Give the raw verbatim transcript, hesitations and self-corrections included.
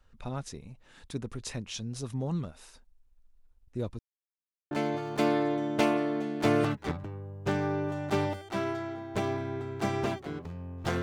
party to the pretensions of Monmouth. The opposition